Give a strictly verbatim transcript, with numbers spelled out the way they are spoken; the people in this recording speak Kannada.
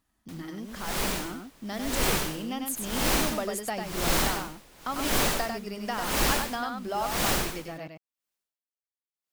ನನ್ ಖಾತೆನ ನನ್ ಜೊತೆಗೆ ನನ್ ಸ್ನೇಹಿತರು ಬಳಸ್ತಾ ಇದ್ರು ಅಂತ ಅವ್ರಿಗೆ ಗೊತ್ತಾಗಿದ್ರಿಂದ ಅದನ್ನ ಬ್ಲಾಕ್ ಮಾಡಿಬಿಟ್ಟಿದ್ದಾರೆ.